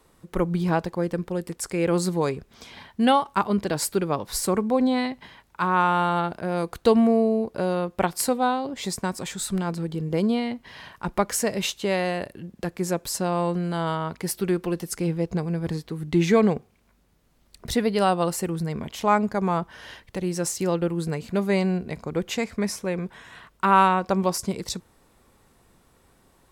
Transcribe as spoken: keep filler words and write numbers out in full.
probíhá takový ten politický rozvoj. No a on teda studoval v Sorboně a k tomu pracoval šestnáct až osmnáct hodin denně a pak se ještě taky zapsal na, ke studiu politických věd na univerzitu v Dijonu. Přivydělával si různýma článkama, který zasílal do různých novin, jako do Čech, myslím, a tam vlastně i třeba